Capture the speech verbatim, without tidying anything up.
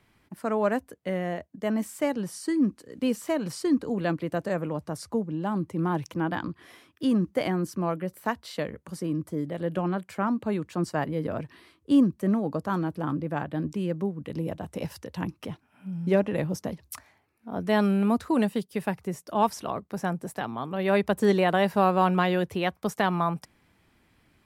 förra året. Eh, den är sällsynt, det är sällsynt olämpligt att överlåta skolan till marknaden. Inte ens Margaret Thatcher på sin tid eller Donald Trump har gjort som Sverige gör. Inte något annat land i världen. Det borde leda till eftertanke. Mm. Gör det det hos dig? Ja, den motionen fick ju faktiskt avslag på Centerstämman. Och jag är partiledare för att vara en majoritet på stämman.